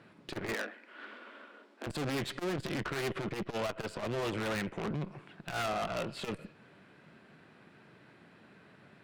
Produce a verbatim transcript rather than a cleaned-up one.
to here. And so the experience that you create for people at this level is really important. Uh, so